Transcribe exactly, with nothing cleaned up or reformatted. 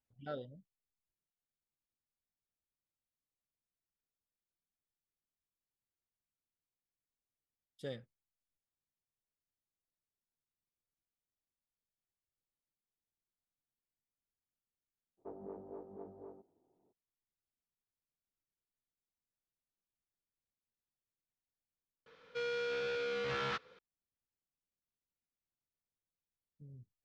Lado, ¿no? Sí, mm,